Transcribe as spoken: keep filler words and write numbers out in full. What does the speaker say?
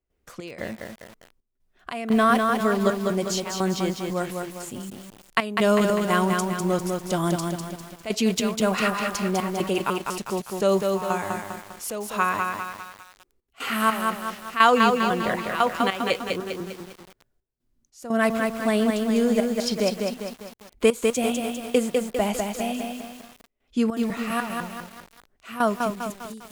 clear. I am not, not overlooking the challenges you are facing. I know, I know the mountain looks, looks daunting, that you don't know how to navigate obstacles so far, so high. How, how, how you wonder, how can I get through? So when I proclaim to you that today, this day is the best day, you wonder how, how can this be?